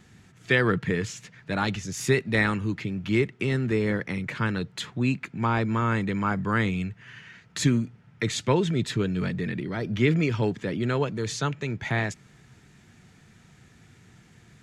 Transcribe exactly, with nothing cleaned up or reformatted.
therapist that I get to sit down who can get in there and kind of tweak my mind and my brain to expose me to a new identity, right? Give me hope that, you know what, there's something past